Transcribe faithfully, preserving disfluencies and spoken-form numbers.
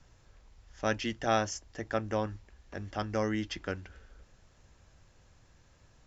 Fajitas Tekkadon and Tandoori Chicken